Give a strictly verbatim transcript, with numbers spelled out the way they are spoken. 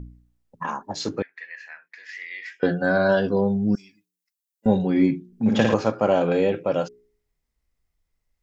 Ah, súper interesante, sí, suena algo muy, como muy, muchas cosas para ver, para